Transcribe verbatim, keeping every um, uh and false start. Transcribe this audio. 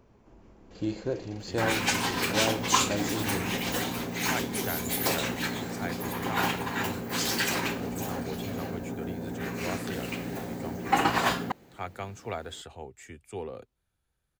He hurt himself while slicing them. 他以感觉的才是大的。那我经常会举的例子就是 Gracia 女装品牌，他刚出来的时候去做了